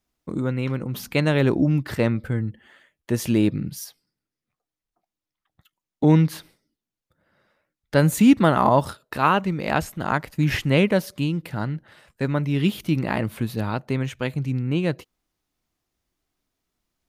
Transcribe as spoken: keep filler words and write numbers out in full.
übernehmen, ums generelle Umkrempeln des Lebens. Und dann sieht man auch gerade im ersten Akt, wie schnell das gehen kann, wenn man die richtigen Einflüsse hat, dementsprechend die negativen